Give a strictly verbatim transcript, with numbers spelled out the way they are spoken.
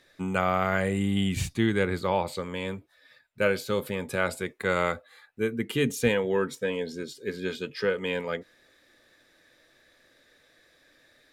Nice, dude. That is awesome, man. That is so fantastic. Uh, the the kids saying words thing is just is just a trip, man. Like